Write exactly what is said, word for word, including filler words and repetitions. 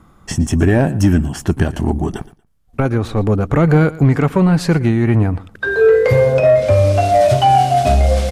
сентября девяносто пятого года. Радио «Свобода», Прага. У микрофона Сергей Юринян.